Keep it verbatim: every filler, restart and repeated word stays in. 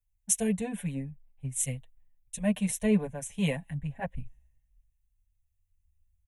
"What must I do for you," he said, "to make you stay with us here and be happy?"